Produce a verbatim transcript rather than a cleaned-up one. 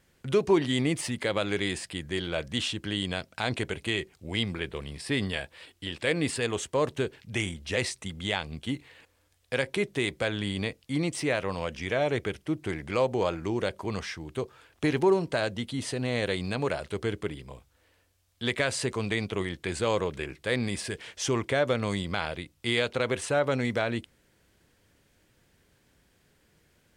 Dopo gli inizi cavallereschi della disciplina, anche perché Wimbledon insegna, il tennis è lo sport dei gesti bianchi, racchette e palline iniziarono a girare per tutto il globo allora conosciuto per volontà di chi se ne era innamorato per primo. Le casse con dentro il tesoro del tennis solcavano i mari e attraversavano i vali